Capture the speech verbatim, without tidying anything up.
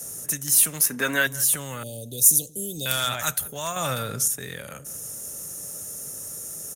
cette édition, cette dernière édition euh, de la saison un à, ouais. à trois, euh, c'est... Euh...